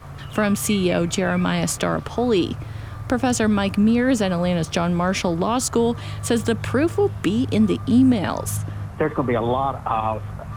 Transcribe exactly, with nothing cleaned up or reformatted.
From C E O Jeremiah Staropoli. Professor Mike Mears at Atlanta's John Marshall Law School says the proof will be in the emails. There's going to be a lot of